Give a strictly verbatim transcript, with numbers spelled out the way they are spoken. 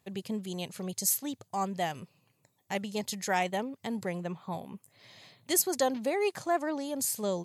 it would be convenient for me to sleep on them. I began to dry them and bring them home. This was done very cleverly and slowly.